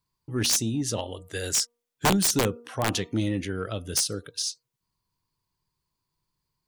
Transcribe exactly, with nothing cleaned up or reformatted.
oversees all of this? Who's the project manager of the circus?